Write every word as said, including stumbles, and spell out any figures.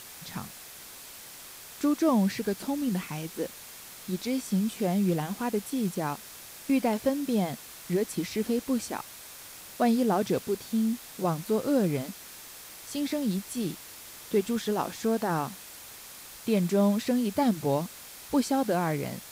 场。朱仲是个聪明的孩子，已知行权与兰花的计较，欲待分辨，惹起是非不小。万一老者不听，枉做恶人，心生一计，对朱石老说道：“店中生意淡薄，不消得二人，